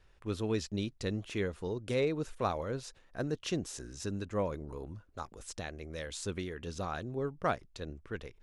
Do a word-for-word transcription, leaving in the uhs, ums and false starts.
It was always neat and cheerful, gay with flowers, and the chintzes in the drawing-room, notwithstanding their severe design, were bright and pretty.